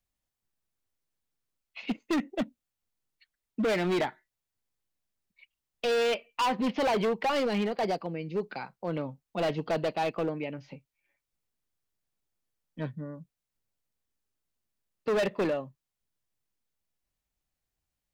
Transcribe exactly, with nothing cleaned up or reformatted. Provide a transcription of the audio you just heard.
Bueno, mira, eh, ¿has visto la yuca? Me imagino que allá comen yuca, ¿o no? O la yuca de acá de Colombia, no sé. Ajá. Tubérculo.